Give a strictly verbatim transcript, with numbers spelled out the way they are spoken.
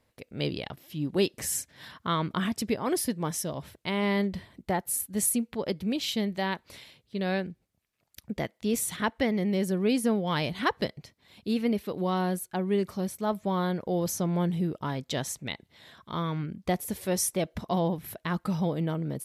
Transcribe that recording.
maybe a few weeks, um, I had to be honest with myself. And that's the simple admission that, you know, that this happened and there's a reason why it happened, even if it was a really close loved one or someone who I just met. Um, that's the first step of Alcohol Anonymous.